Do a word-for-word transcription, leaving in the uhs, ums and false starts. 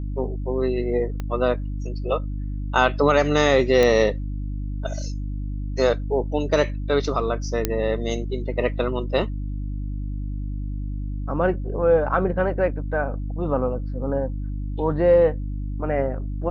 খু- খুবই মজার একটা scene ছিল। আর তোমার এমনি এই যে আহ, যে কো- কোন ক্যারেক্টারটা বেশি ভালো লাগছে যে মেইন তিনটা ক্যারেক্টারের মধ্যে? আমার ওই আমির খানের ক্যারেক্টারটা খুবই ভালো লাগছে, মানে ওর যে মানে